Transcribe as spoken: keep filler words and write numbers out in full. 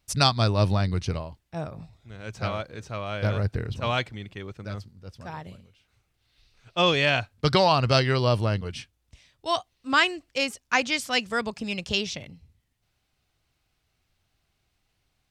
It's not my love language at all. Oh. No, that's how I, it's how I, that uh, right there is how I communicate with him. That's, that's my Got love it. language. Oh, yeah. But go on about your love language. Well, mine is I just like verbal communication.